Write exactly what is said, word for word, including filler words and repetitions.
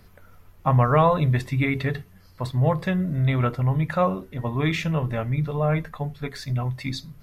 Amaral investigated postmortem neuroanatomical evaluation of the amygdaloid complex in autism.